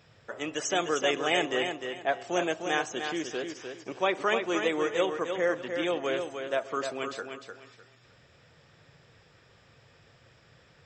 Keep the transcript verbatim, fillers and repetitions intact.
In December, they landed at Plymouth, Massachusetts, and quite frankly, they were ill-prepared to deal with that first winter.